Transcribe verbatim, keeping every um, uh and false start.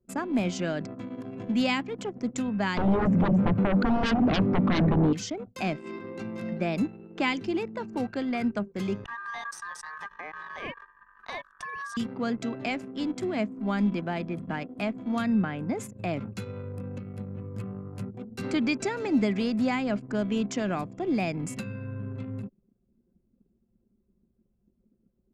are measured. The average of the two values gives the focal length of the combination f. Then, calculate the focal length of the liquid equal to f into f one divided by f one minus f. To determine the radii of curvature of the lens,